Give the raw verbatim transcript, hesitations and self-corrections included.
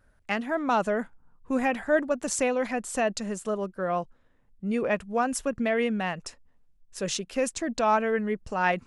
And her mother, who had heard what the sailor had said to his little girl, knew at once what Mary meant, so she kissed her daughter and replied,